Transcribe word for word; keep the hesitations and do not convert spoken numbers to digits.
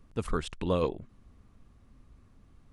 The first blow.